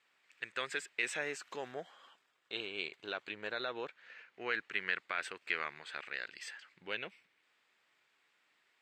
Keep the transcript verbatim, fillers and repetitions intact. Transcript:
Entonces esa es como eh, la primera labor o el primer paso que vamos a realizar. Bueno.